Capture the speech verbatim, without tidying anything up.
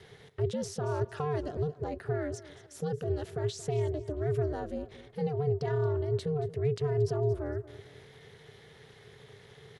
I just saw a car that looked like hers slip in the fresh sand at the river levee, and it went down and two or three times over.